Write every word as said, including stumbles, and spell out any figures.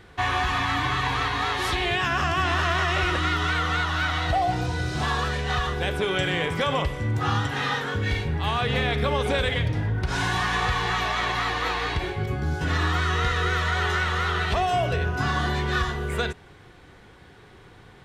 Shine. That's who it is. Come on. Oh, yeah. Come on, say it again.